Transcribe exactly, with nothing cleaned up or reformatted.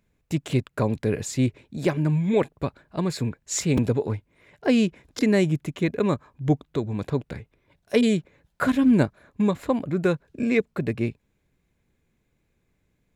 Ticket counter ꯑꯁꯤ ꯌꯥꯝꯅ ꯃꯣꯠꯄ ꯑꯃꯁꯨꯡ ꯁꯦꯡꯗꯕ ꯑꯣꯏ꯫ ꯑꯩ ꯆꯦꯟꯅꯥꯏꯒꯤ ꯇꯤꯀꯦꯠ ꯑꯃ ꯕꯨꯛ ꯇꯧꯕ ꯃꯊꯧ ꯇꯥꯏ, ꯑꯩ ꯀꯔꯝꯅ ꯃꯐꯝ ꯑꯗꯨꯗ ꯂꯦꯞꯀꯗꯒꯦ?